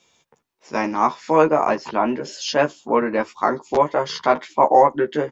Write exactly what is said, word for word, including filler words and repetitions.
Sein Nachfolger als Landeschef wurde der Frankfurter Stadtverordnete